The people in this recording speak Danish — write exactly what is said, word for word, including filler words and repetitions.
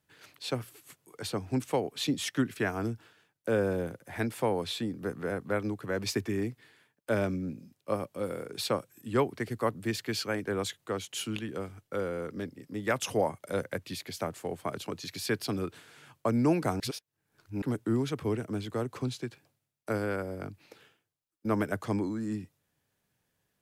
så f- altså, hun får sin skyld fjernet. Uh, han får sin, hvad, hvad, hvad der nu kan være, hvis det er det, ikke? Um, og, uh, så jo, det kan godt viskes rent, eller også gøres tydeligere, uh, men, men jeg tror, uh, at de skal starte forfra. Jeg tror, at de skal sætte sig ned. Og nogle gange, så kan man øve sig på det, og man skal gøre det kunstigt. Uh, når man er kommet ud i